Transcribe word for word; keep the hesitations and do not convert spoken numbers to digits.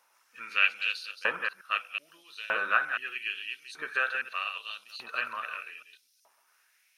In seinem Testament hat Udo seine langjährige Lebensgefährtin Barbara nicht einmal erwähnt.